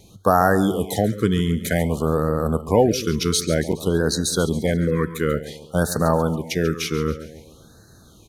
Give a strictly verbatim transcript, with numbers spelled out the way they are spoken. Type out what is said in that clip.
by accompanying kind of a, an approach than just like, okay, as you said in Denmark, uh, half an hour in the church, uh,